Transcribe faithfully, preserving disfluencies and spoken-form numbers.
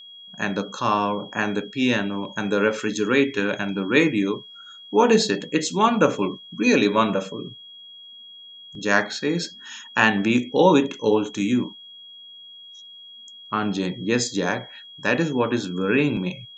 and the car and the piano and the refrigerator and the radio. What is it? It's wonderful, really wonderful. Jack says, and we owe it all to you. Aunt Jane, yes, Jack, that is what is worrying me.